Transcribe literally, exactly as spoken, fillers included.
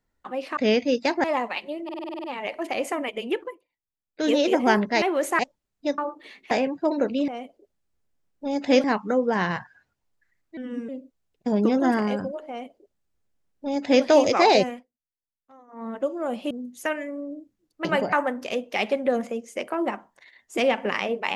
Hay không? Thế thì chắc là Hay là bạn như thế nào để có thể sau này được giúp ấy? tôi Kiểu nghĩ kiểu là thế, hoàn cảnh mấy bữa sau nhưng mà em không được đi thể nghe thấy học đâu bà, ừm, kiểu như cũng có thể, là cũng có thể. nghe Nhưng thấy mà hy tội vọng thế. là ờ, đúng rồi, hy sau nhưng Cảnh mà của sau mình chạy chạy trên đường thì sẽ có gặp sẽ gặp lại bạn.